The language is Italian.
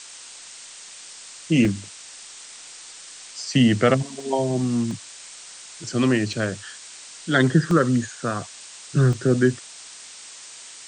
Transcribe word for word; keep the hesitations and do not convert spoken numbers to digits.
Sì. Sì, però, mhmm, secondo me, ceh, l anche sulla vista, mhmm, te l'ho det